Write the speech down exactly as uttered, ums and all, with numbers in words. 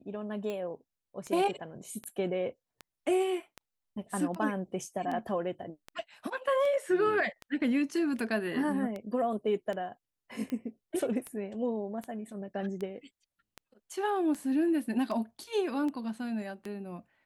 いろんな芸を教えてたので、しつけで。えー、なんかあのバーンってしたら倒れたり。本当にすごい。なんか YouTube とかで。はい。ゴロンって言ったら。そうですね。もうまさにそんな感じで。チワワもするんですね。なんか大きいワンコがそういうのやってるの